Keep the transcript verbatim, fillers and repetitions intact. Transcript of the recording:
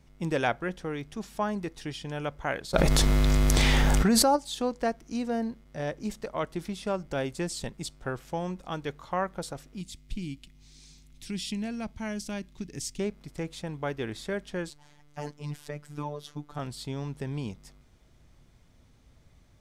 in the laboratory to find the Trichinella parasite. Results showed that even uh, if the artificial digestion is performed on the carcass of each pig, Trichinella parasite could escape detection by the researchers and infect those who consume the meat.